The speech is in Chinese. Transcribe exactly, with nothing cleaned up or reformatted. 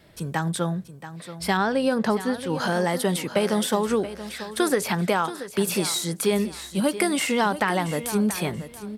当中，想要利用投资组合来赚取被动收入。作者强调，比起时间，你会更需要大量的金钱。